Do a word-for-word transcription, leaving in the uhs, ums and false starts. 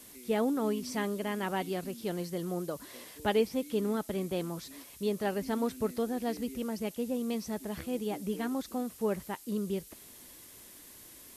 que aún hoy sangran a varias regiones del mundo. Parece que no aprendemos. Mientras rezamos por todas las víctimas de aquella inmensa tragedia, digamos con fuerza, invirtamos.